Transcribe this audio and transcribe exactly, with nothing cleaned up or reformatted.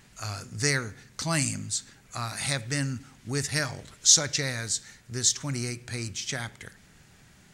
uh, their claims uh, have been withheld, such as this twenty-eight page chapter.